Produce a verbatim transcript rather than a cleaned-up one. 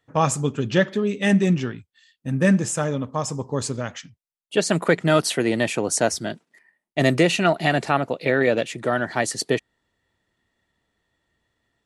possible trajectory and injury, and then decide on a possible course of action. Just some quick notes for the initial assessment. An additional anatomical area that should garner high suspicion